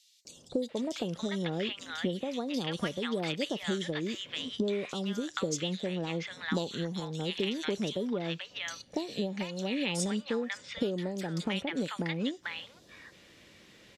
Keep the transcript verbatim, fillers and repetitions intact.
Thi cũng đã từng khen ngợi những cái quán nhậu thời bấy giờ rất là thi vị, như ông viết về Giang Sơn Lầu, một nhà hàng nổi tiếng của thời bấy giờ. Các nhà hàng quán nhậu năm xưa thường mang đậm phong cách Nhật Bản.